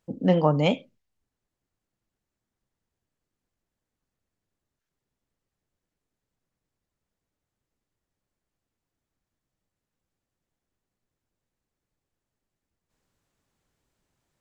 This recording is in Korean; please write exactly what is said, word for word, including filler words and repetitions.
거네.